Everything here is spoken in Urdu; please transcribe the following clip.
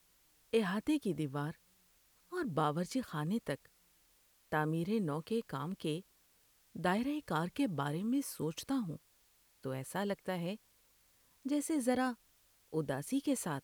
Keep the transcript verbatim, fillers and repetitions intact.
احاطے کی دیوار اور باورچی خانے تک تعمیر نو کے کام کے دائرہ کار کے بارے میں سوچتا ہوں تو ایسا لگتا ہے جیسے ذرا اداسی کے ساتھ